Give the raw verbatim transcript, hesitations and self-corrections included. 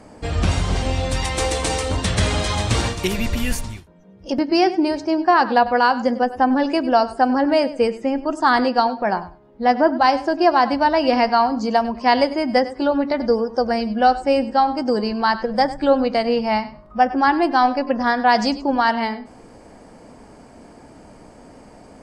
ABPS ABPS news team का अगला पड़ाव जनपद संभल के ब्लॉक संभल में स्थित सिंहपुर साहनी गांव पड़ा। लगभग बाईस सौ की आबादी वाला यह गांव जिला मुख्यालय से दस किलोमीटर दूर, तो वहीं ब्लॉक से इस गांव की दूरी मात्र दस किलोमीटर ही है। वर्तमान में गांव के प्रधान राजीव कुमार हैं।